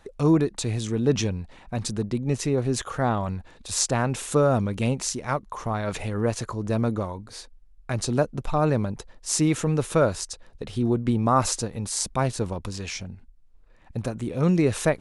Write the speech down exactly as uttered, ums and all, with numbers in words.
owed it to his religion and to the dignity of his crown to stand firm against the outcry of heretical demagogues, and to let the Parliament see from the first that he would be master in spite of opposition, and that the only effect